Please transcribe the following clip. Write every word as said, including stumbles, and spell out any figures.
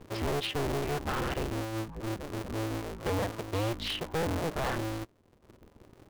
tension in your body. And at each one breath,